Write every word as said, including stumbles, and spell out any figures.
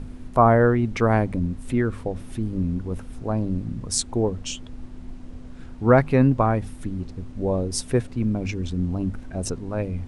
Fiery dragon, fearful fiend, with flame was scorched. Reckoned by feet, it was fifty measures in length as it lay.